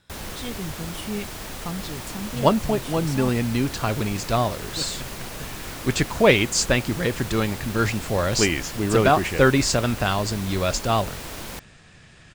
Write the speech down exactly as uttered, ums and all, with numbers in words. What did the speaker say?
one point one million new Taiwanese dollars, which equates, thank you, Ray, for doing a conversion for us. Please, we really appreciate it. It's about thirty-seven thousand U S dollars.